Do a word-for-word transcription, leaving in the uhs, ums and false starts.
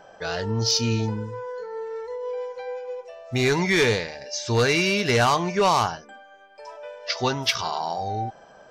人心。明月随凉院，春潮